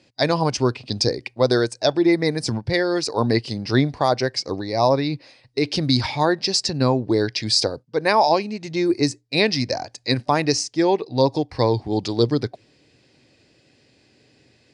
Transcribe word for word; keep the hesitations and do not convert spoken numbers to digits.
I know how much work it can take. Whether it's everyday maintenance and repairs or making dream projects a reality, it can be hard just to know where to start. But now all you need to do is Angie that and find a skilled local pro who will deliver the